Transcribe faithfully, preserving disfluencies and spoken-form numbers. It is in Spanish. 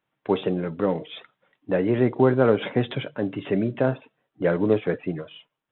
pues en el Bronx. De allí recuerda los gestos antisemitas de algunos vecinos.